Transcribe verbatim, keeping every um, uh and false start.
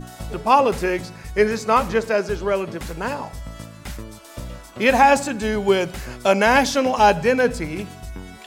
to politics, and it's not just as it's relative to now. It has to do with a national identity